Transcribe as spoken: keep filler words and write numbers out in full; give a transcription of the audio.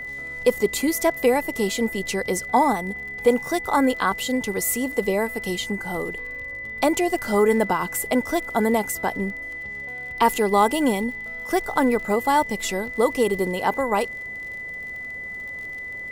If the two-step verification feature is on, then click on the option to receive the verification code. Enter the code in the box and click on the Next button. After logging in, click on your profile picture located in the upper right